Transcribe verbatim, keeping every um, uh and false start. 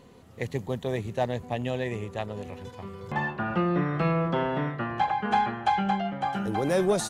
este encuentro de gitanos españoles y de gitanos de Rojestán. And when I was